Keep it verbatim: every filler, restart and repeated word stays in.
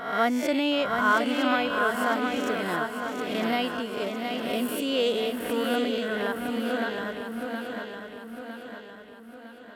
വഞ്ചനയെ ഭാഗികമായി പ്രോത്സാഹിപ്പിച്ചതിനാൽ N I tick N C A A ടൂർണമെന്റിനുള്ള പിന്തുണ